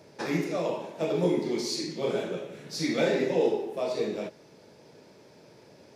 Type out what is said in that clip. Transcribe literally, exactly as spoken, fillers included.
一跳，他的梦就醒过来了。醒来以后，发现他